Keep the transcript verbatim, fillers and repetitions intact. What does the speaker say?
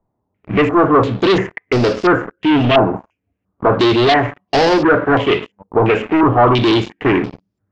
Business was brisk in the first few months, but they left all their profits when the school holidays came.